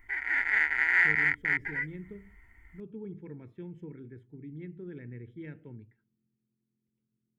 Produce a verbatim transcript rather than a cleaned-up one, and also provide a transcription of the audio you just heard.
Pero en su aislamiento no tuvo información sobre el descubrimiento de la energía atómica.